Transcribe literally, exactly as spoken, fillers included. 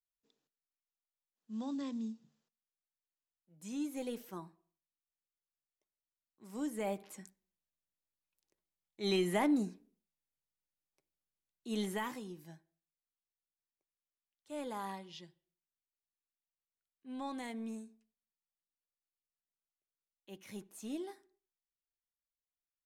Mon ami. Dix éléphants. Vous êtes les amis. Ils arrivent. Quel âge? Mon ami. Écrit-il?